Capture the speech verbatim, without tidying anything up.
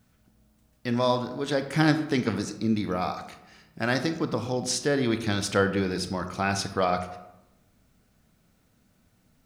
involved, which I kind of think of as indie rock. And I think with the Hold Steady, we kind of started doing this more classic rock.